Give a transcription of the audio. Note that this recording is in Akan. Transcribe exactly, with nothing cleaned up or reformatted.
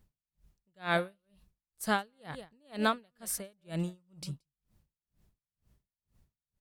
gare, talia, ne ɛnam na ɛka saa aduane yi ho di.